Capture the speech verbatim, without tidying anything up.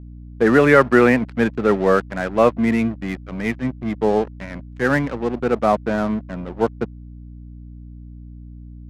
They really are brilliant and committed to their work, and I love meeting these amazing people and sharing a little bit about them and the work that